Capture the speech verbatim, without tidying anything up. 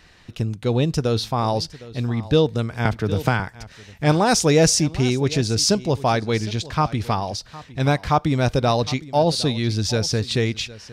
can go into those files and rebuild them after the fact. And lastly, S C P, which is a simplified way to just copy files. And that copy methodology also uses S S H